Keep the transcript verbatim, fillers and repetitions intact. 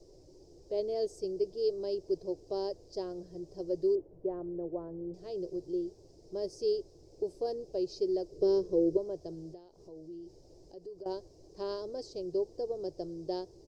ꯄꯦꯅꯦꯜꯁꯤꯡꯗꯒꯤ ꯃꯩ ꯄꯨꯊꯣꯛꯄ ꯆꯥꯡ ꯍꯟꯊꯕꯗꯨ ꯌꯥꯝꯅ ꯋꯥꯡꯏ ꯍꯥꯏꯅ ꯎꯠꯂꯤ꯫ ꯃꯁꯤ ꯎꯐꯟ ꯄꯩꯁꯤꯜꯂꯛꯄ ꯍꯧꯕ ꯃꯇꯝꯗ ꯍꯧꯏ, ꯑꯗꯨꯒ ꯊꯥ ꯑꯃ ꯁꯦꯡꯗꯣꯛꯇꯕ ꯃꯇꯝꯗ